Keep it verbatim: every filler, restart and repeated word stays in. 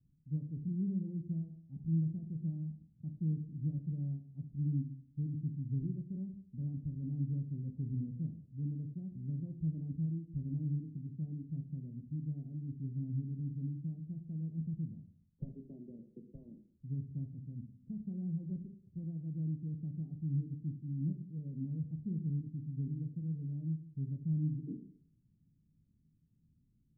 دواکە ترینەوەی کە ئەپرین لە کاتێکە هەفتەیەک زیاترە ئەپرین پێویستێکی گەورەی بەسەرە بەڵام پەرلەمان دواکە و لە کۆبوونەوەکەیە بۆ مەبەستە لەگەڵ پەرلەمانتاری پەرلەمانی هەرێمی کوردستان کاک سالار محموودە ئەم وشەیە زەمان هەیە بۆ دەنگ ئەمریکا کاک سالار ئەم کاتەدا زۆر سپاس دەکەم کاک سالار هەڵبەت خۆدا ئاگاداری کە ئێستاکە ئەپرین هێرشێکی نەک ماوەی هەفتەیەکە هێرشێکی گەورەی بەسەرە لەلایەن هێزەکانی